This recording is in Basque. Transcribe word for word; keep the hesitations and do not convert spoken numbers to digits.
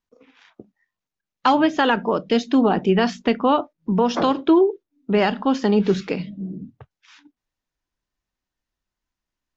Hau bezalako testu bat idazteko bost ordu beharko zenituzke.